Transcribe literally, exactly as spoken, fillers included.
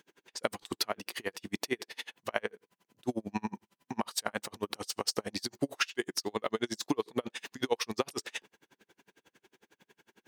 ist einfach total die Kreativität, weil du machst ja einfach nur das, was da in diesem Buch steht, so, und am Ende sieht es cool aus und dann, wie du auch schon sagtest,